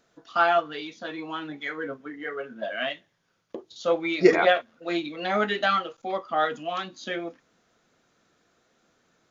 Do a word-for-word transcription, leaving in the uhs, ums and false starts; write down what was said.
pile that you said you wanted to get rid of, we get rid of that, right? So we yeah. we, got, we narrowed it down to four cards. One, two,